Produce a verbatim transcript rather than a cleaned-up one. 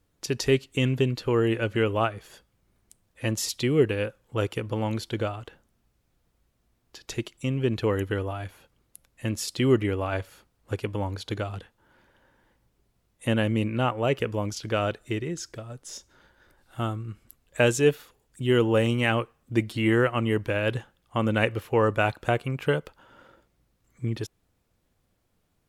to take inventory of your life and steward it like it belongs to God. To take inventory of your life and steward your life like it belongs to God. And I mean, not like it belongs to God, it is God's. Um, as if you're laying out the gear on your bed on the night before a backpacking trip. You just